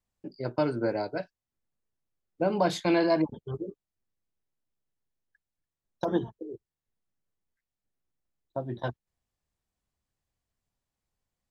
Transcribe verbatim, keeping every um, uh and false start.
Yaparız beraber. Ben başka neler yapıyorum? Tabii, tabii, tabii.